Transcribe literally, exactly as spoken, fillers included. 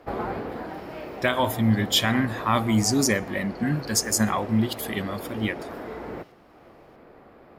Daraufhin will Chang Harvey so sehr blenden, dass er sein Augenlicht für immer verliert.